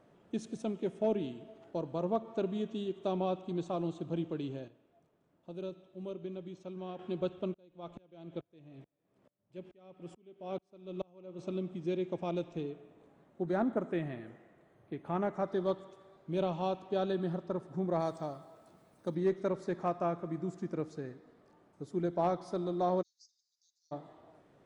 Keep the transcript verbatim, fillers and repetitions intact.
इस किस्म के फौरी और बरवक्त तरबियती इक़दामात की मिसालों से भरी पड़ी है। हज़रत उमर बिन नबी सलमा अपने बचपन का एक वाक़या बयान करते हैं, जबकि आप रसूल पाक सल्लल्लाहु अलैहि वसल्लम की ज़ेरे कफ़ालत थे। वो बयान करते हैं कि खाना खाते वक्त मेरा हाथ प्याले में हर तरफ घूम रहा था, कभी एक तरफ से खाता कभी दूसरी तरफ से। रसूल पाक सल्लल्लाहु अलैहि वसल्लम